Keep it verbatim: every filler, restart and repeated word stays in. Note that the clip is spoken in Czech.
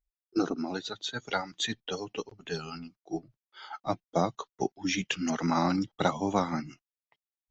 Normalizace v rámci tohoto obdélníku a pak použít normální prahování.